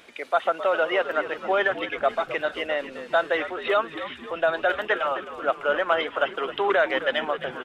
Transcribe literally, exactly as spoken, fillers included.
que pasan todos los días en las escuelas y que capaz que no tienen tanta difusión, fundamentalmente los, los problemas de infraestructura que tenemos en